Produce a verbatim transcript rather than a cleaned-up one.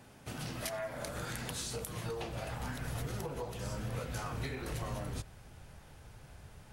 Uh, it's a hill. We want to go down, but down, get into the farmers.